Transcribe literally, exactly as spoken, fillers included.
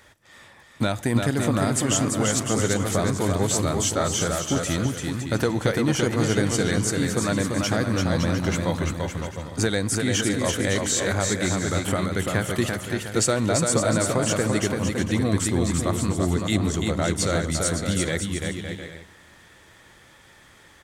Nach dem Nach Telefonat zwischen U S-Präsident Trump und Russlands Staatschef Putin hat der ukrainische Präsident Zelensky von einem entscheidenden Moment gesprochen. Zelensky schrieb auf X, er habe gegenüber Trump bekräftigt, dass sein Land zu einer vollständigen und bedingungslosen Waffenruhe ebenso bereit sei wie zu direkt